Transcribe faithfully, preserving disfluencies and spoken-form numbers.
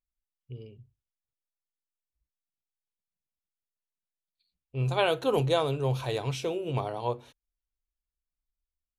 嗯嗯，它反正各种各样的那种海洋生物嘛，然后